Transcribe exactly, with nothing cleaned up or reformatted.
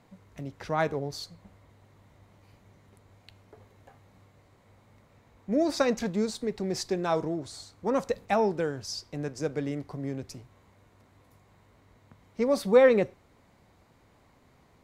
And he cried also. Musa introduced me to Mister Nowruz, one of the elders in the Dzebelin community. He was wearing a